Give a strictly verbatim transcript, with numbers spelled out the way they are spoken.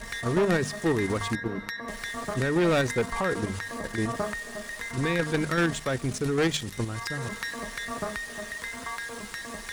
I realized fully what you do, and I realized that partly, at least, you may have been urged by consideration for myself.